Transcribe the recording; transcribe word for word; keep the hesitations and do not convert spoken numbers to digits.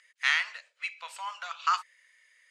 and we performed a half